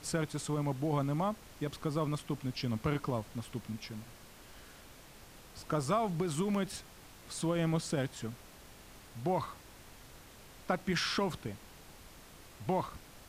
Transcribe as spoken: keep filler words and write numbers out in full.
в серці своєму Бога нема, я б сказав наступним чином, переклав наступним чином. Сказав безумець в своєму серцю: Бог, та пішов ти. Бог,